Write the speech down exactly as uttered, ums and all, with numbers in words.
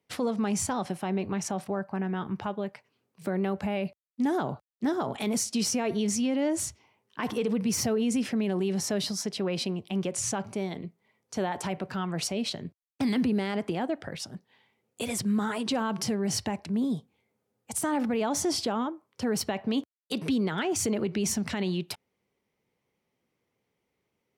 full of myself if I make myself work when I'm out in public for no pay? No, no. And it's, do you see how easy it is? I, it would be so easy for me to leave a social situation and get sucked in to that type of conversation and then be mad at the other person. It is my job to respect me. It's not everybody else's job to respect me. It'd be nice and it would be some kind of ut-